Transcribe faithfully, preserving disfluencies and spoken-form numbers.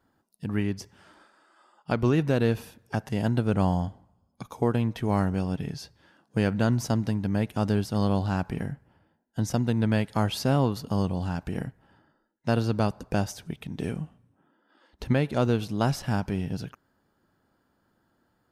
It reads, I believe that if, at the end of it all, according to our abilities, we have done something to make others a little happier, and something to make ourselves a little happier, that is about the best we can do. To make others less happy is a